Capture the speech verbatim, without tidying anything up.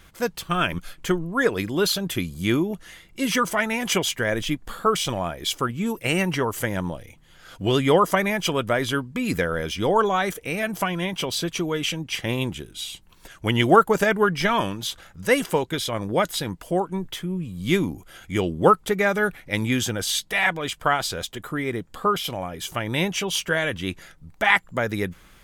The time to really listen to you? Is your financial strategy personalized for you and your family? Will your financial advisor be there as your life and financial situation changes? When you work with Edward Jones, they focus on what's important to you. You'll work together and use an established process to create a personalized financial strategy backed by the